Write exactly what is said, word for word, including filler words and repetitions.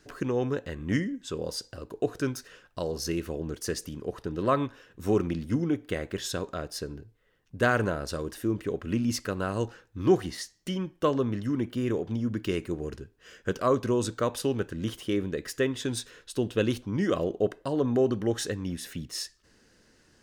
opgenomen en nu, zoals elke ochtend, al zevenhonderdzestien ochtenden lang, voor miljoenen kijkers zou uitzenden. Daarna zou het filmpje op Lily's kanaal nog eens tientallen miljoenen keren opnieuw bekeken worden. Het oudroze kapsel met de lichtgevende extensions stond wellicht nu al op alle modeblogs en nieuwsfeeds.